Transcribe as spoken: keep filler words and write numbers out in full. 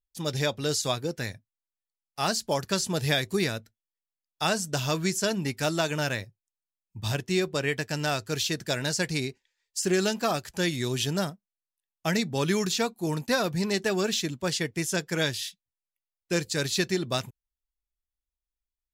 मध्ये आपलं स्वागत आहे. आज पॉडकास्टमध्ये ऐकूयात, आज दहावीचा निकाल लागणार आहे. भारतीय पर्यटकांना आकर्षित करण्यासाठी श्रीलंका आखतं योजना आणि बॉलिवूडच्या कोणत्या अभिनेत्यावर शिल्पा शेट्टीचा क्रश. तर चर्चेतील बातमी